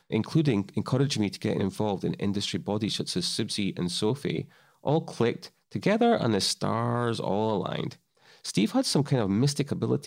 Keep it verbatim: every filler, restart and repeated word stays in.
including encouraging me to get involved in industry bodies such as Subsea and Sophie, all clicked together and the stars all aligned. Steve had some kind of mystic ability